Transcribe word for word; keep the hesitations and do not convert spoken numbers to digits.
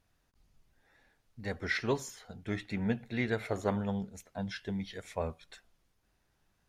Der Beschluss durch die Mitgliederversammlung ist einstimmig erfolgt.